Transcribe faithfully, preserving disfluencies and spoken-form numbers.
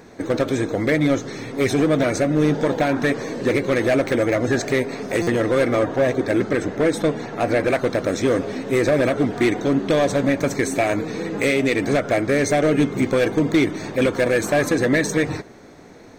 Contratos y convenios, eso es una avanza muy importante, ya que con ella lo que logramos es que el señor gobernador pueda ejecutar el presupuesto a través de la contratación y de esa manera cumplir con todas esas metas que están eh, inherentes al plan de desarrollo y poder cumplir en lo que resta de este semestre.